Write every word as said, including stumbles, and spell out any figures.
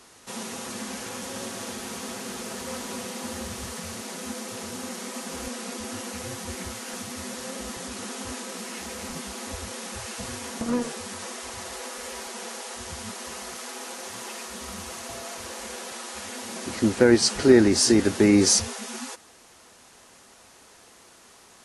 You can very clearly see the bees